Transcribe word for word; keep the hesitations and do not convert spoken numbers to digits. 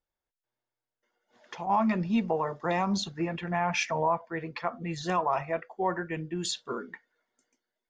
Tong and Hebel are brands of the international operating company Xella, headquartered in Duisburg.